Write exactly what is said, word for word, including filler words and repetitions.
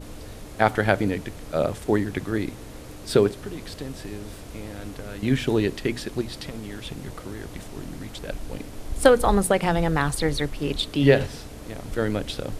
after having a uh, four-year degree. So it's pretty extensive, and uh, usually it takes at least ten years in your career before you reach that point. So it's almost like having a master's or PhD. Yes, yeah, very much so.